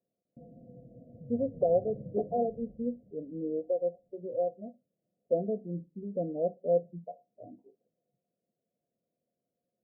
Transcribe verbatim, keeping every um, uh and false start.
Dieses Baurecht wird allerdings nicht dem Neobarokk zugeordnet, sondern dem Stil der norddeutschen Backsteingotik.